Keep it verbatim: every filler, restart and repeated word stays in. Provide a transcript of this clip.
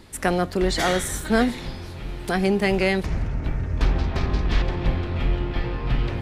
Es kann natürlich alles, ne, nach hinten gehen.